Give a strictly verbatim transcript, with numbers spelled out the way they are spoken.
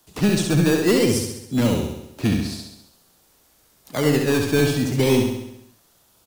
Peace when there is no peace. I did it first person today.